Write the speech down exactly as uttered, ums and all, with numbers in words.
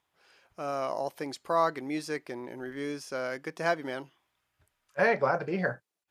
uh, all things prog and music and, and reviews. Uh, good to have you, man. Hey, glad to be here.